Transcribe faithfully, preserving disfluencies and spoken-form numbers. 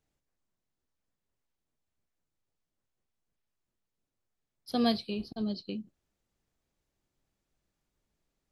समझ गई, समझ गई।